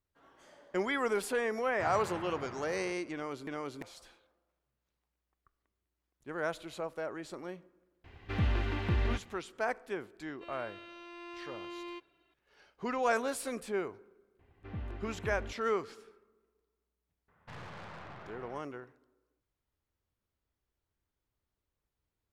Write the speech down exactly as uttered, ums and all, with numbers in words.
And we were the same way. I was a little bit late, you know, it was, you know, it was next. You ever asked yourself that recently? Whose perspective do I trust? Who do I listen to? Who's got truth? Dare to wonder.